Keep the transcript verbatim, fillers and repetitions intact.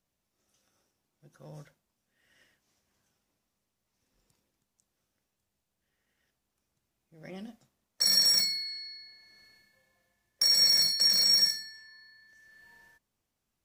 Record. You ringing it?